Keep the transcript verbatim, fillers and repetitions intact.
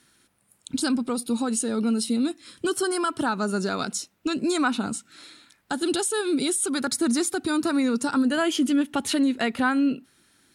czy tam po prostu chodzi sobie oglądać filmy, no to nie ma prawa zadziałać. No nie ma szans. A tymczasem jest sobie ta czterdziesta piąta minuta, a my dalej siedzimy wpatrzeni w ekran,